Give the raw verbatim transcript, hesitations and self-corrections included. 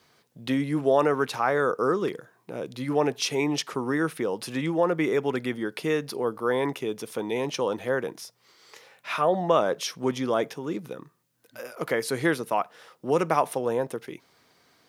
Do you want to retire earlier? Uh, do you want to change career fields? Do you want to be able to give your kids or grandkids a financial inheritance? How much would you like to leave them? Uh, okay, so here's a thought. What about philanthropy?